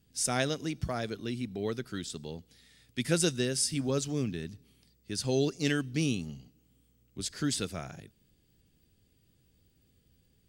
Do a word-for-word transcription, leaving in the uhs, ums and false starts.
Silently, privately, he bore the crucible. Because of this, he was wounded. His whole inner being was crucified.